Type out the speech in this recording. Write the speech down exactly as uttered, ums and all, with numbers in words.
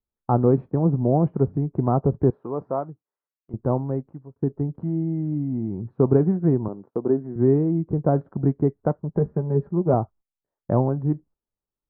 À noite tem uns monstros assim que matam as pessoas, sabe? Então meio que você tem que sobreviver, mano. Sobreviver e tentar descobrir o que é que tá acontecendo nesse lugar. É onde